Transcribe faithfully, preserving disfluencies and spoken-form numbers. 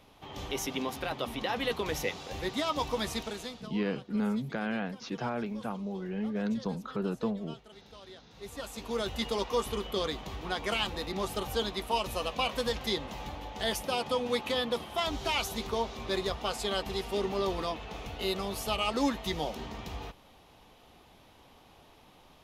e si è dimostrato affidabile come sempre. Vediamo come si presenta. 也能感染其他灵长目人猿总科的动物。E si assicura il titolo costruttori, una grande dimostrazione di forza da parte del team. È stato un weekend fantastico per gli appassionati di Formula uno e non sarà l'ultimo.